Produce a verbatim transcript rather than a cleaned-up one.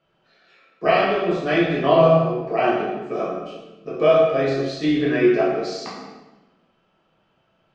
Brandon was named in honor of Brandon, Vermont, the birthplace of Stephen A. Douglas.